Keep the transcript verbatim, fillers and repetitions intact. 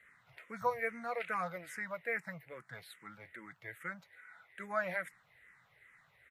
We'll go and get another dog and see what they think about this. Will they do it different? Do I have